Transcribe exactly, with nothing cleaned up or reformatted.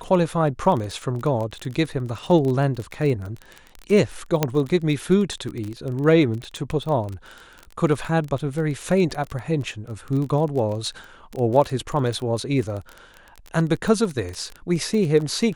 qualified promise from God to give him the whole land of Canaan, if God will give me food to eat and raiment to put on, could have had but a very faint apprehension of who God was, or what his promise was either, and because of this we see him seek